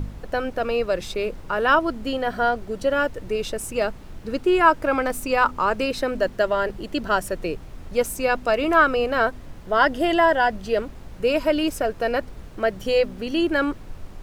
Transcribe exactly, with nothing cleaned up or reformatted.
तमे वर्षे अलावुद्दीनः गुजरात् देशस्य द्वितीयाक्रमणस्य आदेशं दत्तवान् इति भासते, यस्य परिणामेन वाघेला राज्यं देहली सल्तनत् मध्ये विलीनम्